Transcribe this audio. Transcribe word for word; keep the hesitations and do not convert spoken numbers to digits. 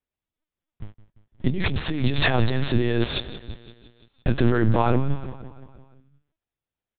And you can see just how dense it is at the very bottom.